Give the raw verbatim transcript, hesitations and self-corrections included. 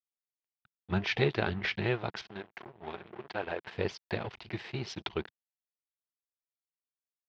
Man stellte einen schnell wachsenden Tumor im Unterleib fest, der auf die Gefäße drückte.